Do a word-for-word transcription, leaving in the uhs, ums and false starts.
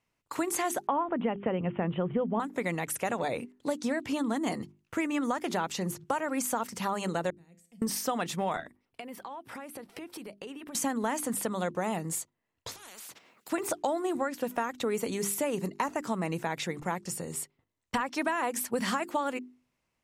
Quince has all the jet-setting essentials you'll want for your next getaway, like European linen, premium luggage options, buttery soft Italian leather bags, and so much more. And is all priced at fifty to eighty percent less than similar brands. Plus, Quince only works with factories that use safe and ethical manufacturing practices. Pack your bags with high-quality...